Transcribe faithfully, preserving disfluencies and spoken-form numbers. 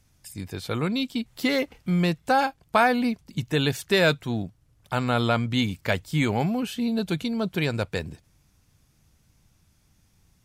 στη Θεσσαλονίκη και μετά πάλι η τελευταία του αναλαμπή, κακή όμως, είναι το κίνημα του τριάντα πέντε.